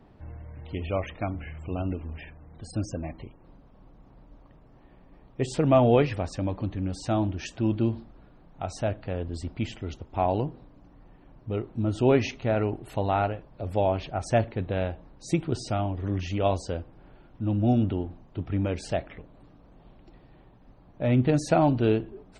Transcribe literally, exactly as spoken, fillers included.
Aqui é Jorge Campos falando-vos de Cincinnati. Este sermão hoje vai ser uma continuação do estudo acerca das epístolas de Paulo, mas hoje quero falar a vós acerca da situação religiosa no mundo do primeiro século. A intenção de